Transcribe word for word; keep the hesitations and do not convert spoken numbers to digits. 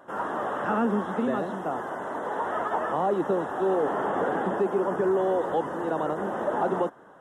강한 선수들이 네. 많습니다. 아, 이 선수 득세 기록은 별로 없습니다만은 아주 멋